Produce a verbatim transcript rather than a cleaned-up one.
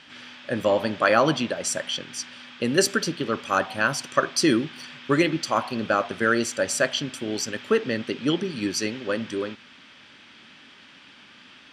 involving biology dissections. In this particular podcast, part two, we're going to be talking about the various dissection tools and equipment that you'll be using when doing